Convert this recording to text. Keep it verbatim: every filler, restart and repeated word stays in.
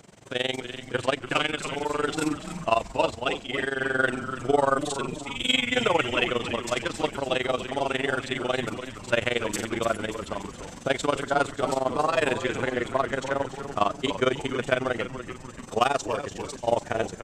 thing. There's like dinosaurs and uh, Buzz Lightyear and dwarfs and you know what Legos look like. Just look for Legos. Come on in here and see William and say hey to me. We'll be glad to make some. Thanks so much, guys, for coming on by. And as you guys podcast show, uh, eat good, keep it ten ring. Glasswork is just all kinds of